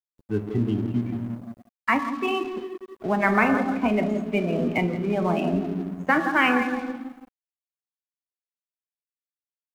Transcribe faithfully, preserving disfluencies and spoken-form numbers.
the pending future? I think when our mind is kind of spinning and reeling, sometimes